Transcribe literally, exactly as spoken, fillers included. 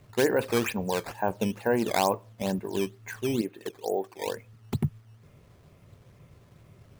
Great restoration works have been carried out and retrieved its old glory.